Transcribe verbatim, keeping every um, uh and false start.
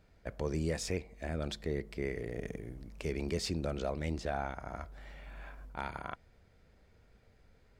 Podia ser eh, doncs que, que, que vinguessin doncs, almenys a, a,